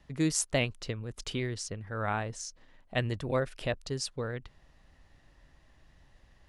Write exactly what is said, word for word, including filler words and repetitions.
The goose thanked him with tears in her eyes, and the dwarf kept his word.